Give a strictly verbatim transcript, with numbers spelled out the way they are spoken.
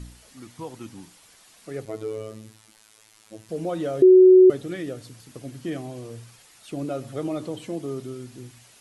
le port de douze. Il n'y a pas de... Bon, pour moi, il y a pas étonné, c'est pas compliqué. Hein. Si on a vraiment l'intention de, de, de,